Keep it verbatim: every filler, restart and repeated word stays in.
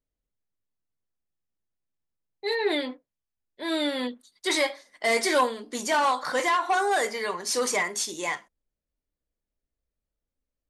嗯嗯，就是呃这种比较合家欢乐的这种休闲体验。